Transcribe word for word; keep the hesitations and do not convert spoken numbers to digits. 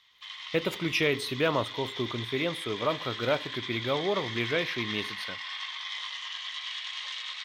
Это включает в себя Московскую конференцию в рамках графика переговоров в ближайшие месяцы.